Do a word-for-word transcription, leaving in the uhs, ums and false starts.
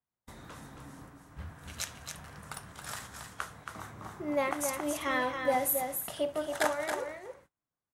Next, Next we have, we have this capricorn.